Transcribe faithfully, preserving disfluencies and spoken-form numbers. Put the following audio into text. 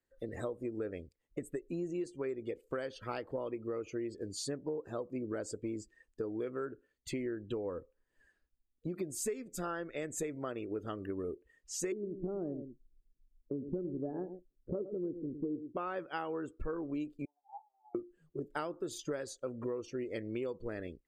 and healthy living. It's the easiest way to get fresh, high-quality groceries and simple, healthy recipes delivered to your door. You can save time and save money with Hungryroot. Saving time, in terms of that, customers can save five hours per week without the stress of grocery and meal planning.